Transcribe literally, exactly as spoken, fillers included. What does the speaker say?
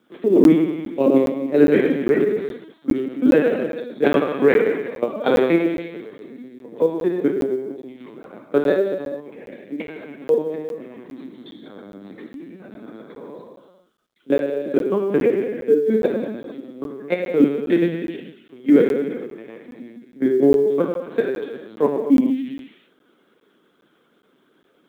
before we uh, elevate rates, we let downgrade uh, allocation of the but then the company the U S before from each